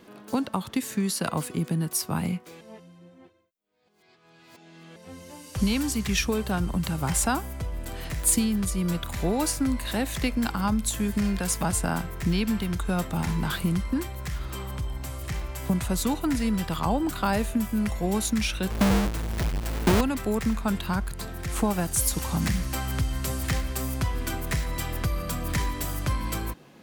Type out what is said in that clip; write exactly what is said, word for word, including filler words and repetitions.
und auch die Füße auf Ebene zwei. Nehmen Sie die Schultern unter Wasser, ziehen Sie mit großen, kräftigen Armzügen das Wasser neben dem Körper nach hinten und versuchen Sie mit raumgreifenden, großen Schritten ohne Bodenkontakt vorwärts zu kommen.